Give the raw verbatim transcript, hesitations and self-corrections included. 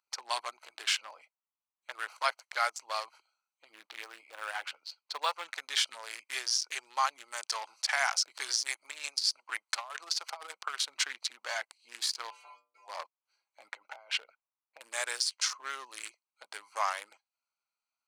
to love unconditionally and reflect God's love in your daily interactions. To love unconditionally is a monumental task because it means regardless of how that person treats you back, you still love and compassion. And that is truly a divine